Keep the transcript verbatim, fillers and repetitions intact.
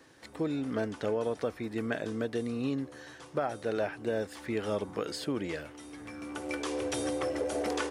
كل من تورط في دماء المدنيين بعد الأحداث في غرب سوريا.